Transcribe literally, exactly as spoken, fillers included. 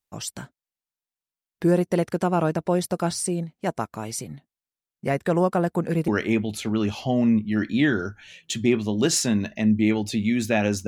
osta. Pyöritteletkö tavaroita poistokassiin ja takaisin? Jäitkö luokalle, kun yritit... We're able to really hone your ear to be able to listen and be able to use that as